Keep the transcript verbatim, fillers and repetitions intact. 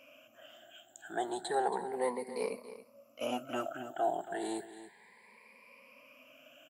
हमें नीचे वाला बटन लेने के लिए एक ब्लॉक प्रिंट और एक